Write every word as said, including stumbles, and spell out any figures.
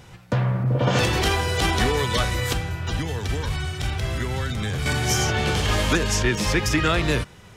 Your life, your world, your news. This is sixty-nine News.